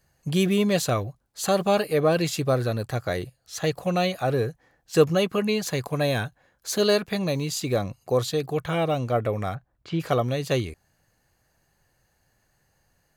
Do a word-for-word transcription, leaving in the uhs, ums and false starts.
गिबि मेचआव सार्भार एबा रिसीभार जानो थाखाय सायख'नाय आरो जोबनायफोरनि सायख'नाया सोलेर फेंनायनि सिगां गरसे गथा रां गारदावना थि खालामनाय जायो।